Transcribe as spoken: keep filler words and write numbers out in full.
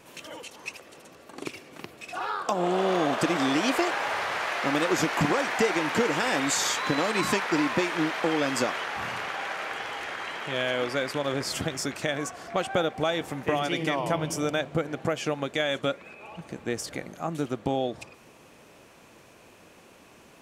Oh, did he leave it? I mean, it was a great dig and good hands. Can only think that he'd beaten all ends up. Yeah, it was, it was one of his strengths again. It's much better play from Brian again, coming to the net, putting the pressure on Mageia. But look at this, getting under the ball.